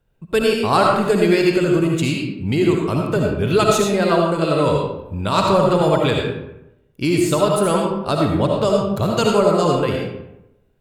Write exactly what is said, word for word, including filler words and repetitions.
Company ఆర్థిక నివేదికల గురించి మీరు అంత నిర్లక్ష్యంగా ఎలా ఉండగలరో నాకు అర్థం అవ్వట్లేదు. ఈ సంవత్సరం అవి మొత్తం గందరగోళంగా ఉన్నాయి.